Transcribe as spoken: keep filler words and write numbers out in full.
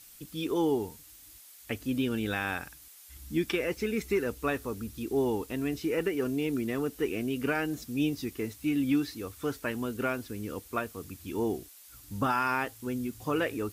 B T O. I kidding only lah. You can actually still apply for B T O, and when she added your name, you never take any grants, means you can still use your first timer grants when you apply for B T O. But when you collect your